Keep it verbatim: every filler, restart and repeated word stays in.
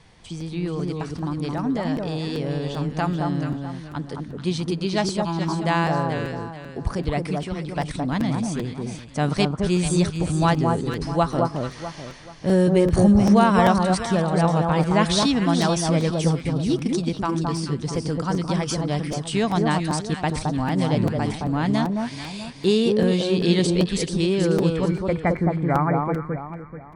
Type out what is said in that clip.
Je suis élue au département des Landes et euh, j'entame, euh, j'étais déjà sur un mandat euh, auprès de la culture et du patrimoine. C'est, c'est un vrai plaisir pour moi de, de pouvoir euh, euh, ben, promouvoir alors tout ce qui, alors là on va parler des archives, mais on a aussi la lecture publique qui dépend de, ce, de cette grande direction de la culture. On a tout ce qui est patrimoine, l'aide au patrimoine et, euh, j'ai, et, le, et tout ce qui est euh, autour du spectacle vivant.